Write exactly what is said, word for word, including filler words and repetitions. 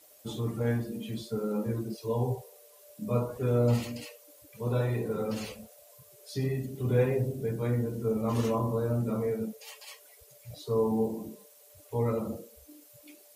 surface, which is a little bit slow. But uh, what I uh, see today, they play with the number one player, Damir. So for a